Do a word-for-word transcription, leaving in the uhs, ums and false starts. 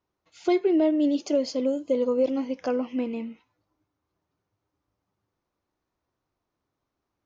Fue el primer Ministro de Salud del gobierno de Carlos Menem.